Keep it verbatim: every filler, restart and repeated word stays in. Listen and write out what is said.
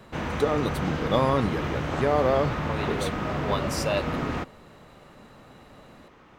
Done, let's move it on, yada yada yada. Oh, you did like one set.